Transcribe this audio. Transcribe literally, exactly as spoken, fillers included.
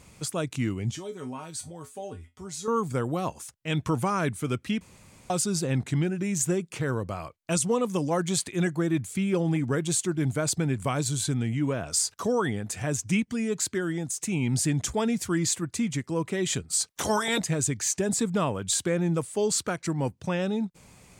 just like you, enjoy their lives more fully, preserve their wealth, and provide for the people, causes, and communities they care about. As one of the largest integrated fee-only registered investment advisors in the U S, Corient has deeply experienced teams in twenty-three strategic locations. Corient has extensive knowledge spanning the full spectrum of planning,